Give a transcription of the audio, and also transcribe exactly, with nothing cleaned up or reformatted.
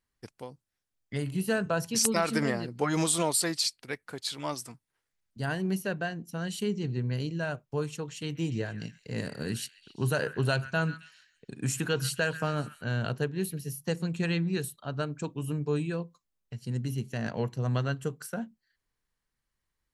futbol. E, güzel basketbol için İsterdim ben de yani. Boyum uzun olsa hiç direkt kaçırmazdım. yani mesela ben sana şey diyebilirim ya illa boy çok şey değil yani. E, ş- uza- uzaktan üçlük atışlar falan e, atabiliyorsun. Mesela Stephen Curry biliyorsun adam çok uzun boyu yok. E, şimdi bir seksen yani ortalamadan çok kısa.